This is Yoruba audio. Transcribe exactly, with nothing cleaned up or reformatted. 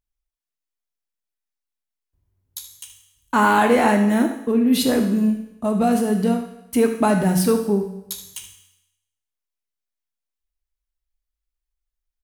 ààrẹ àná olùṣègùn ọbànjọ́ ti padà sóko